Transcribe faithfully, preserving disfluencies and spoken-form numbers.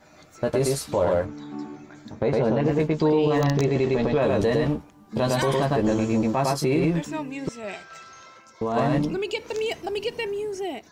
That is four. Okay, so negative two minus three point one two. Then, transpose natin, nagiging positive. There's no music. One. Let me get the mu- let me get the music.